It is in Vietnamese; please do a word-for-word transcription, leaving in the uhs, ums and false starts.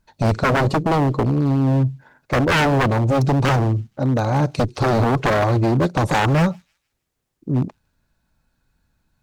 Thì cơ quan chức năng cũng cảm ơn và động viên tinh thần anh đã kịp thời hỗ trợ giữ bắt tội phạm đó.